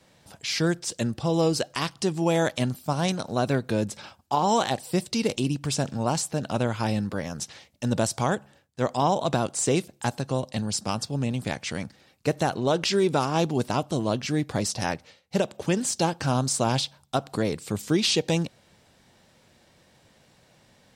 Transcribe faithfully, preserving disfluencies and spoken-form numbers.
Shirts and polos, activewear, and fine leather goods, all at fifty to eighty percent less than other high-end brands. And the best part? They're all about safe, ethical, and responsible manufacturing. Get that luxury vibe without the luxury price tag. Hit up quince.com slash upgrade for free shipping.